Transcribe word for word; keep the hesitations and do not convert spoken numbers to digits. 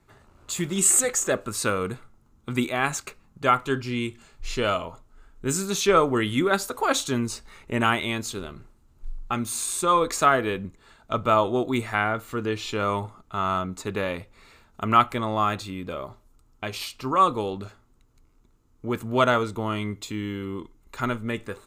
to the sixth episode of the Ask Doctor G show. This is the show where you ask the questions and I answer them. I'm so excited about what we have for this show um, today. I'm not going to lie to you though. I struggled with what I was going to kind of make the